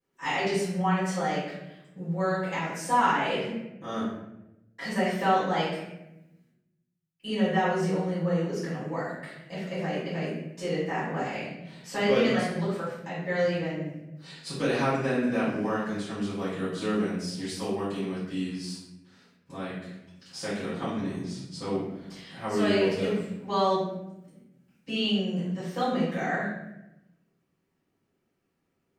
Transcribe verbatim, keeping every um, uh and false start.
I, I just wanted to like work outside Uh, because I felt like, you know, that was the only way it was gonna work if if I if I did it that way. So I didn't but even like look for. I barely even. so, but how did then that work in terms of like your observance? You're still working with these like secular companies. So how were So you I able to? it, well, being the filmmaker,